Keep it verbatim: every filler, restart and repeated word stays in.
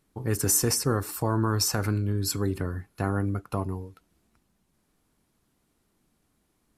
is the sister of former Seven News reader Darren McDonald.